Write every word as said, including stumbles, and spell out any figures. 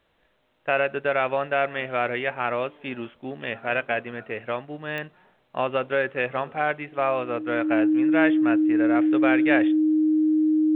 تردد روان در محورهای هراس، فیروزکوه، محور قدیم تهران بومن، آزادراه تهران پردیس و آزادراه قزوین رشت مسیر رفت و برگشت.